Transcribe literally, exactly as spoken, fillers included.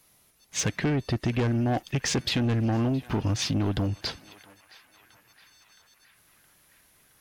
Sa queue était également exceptionnellement longue pour un cynodonte.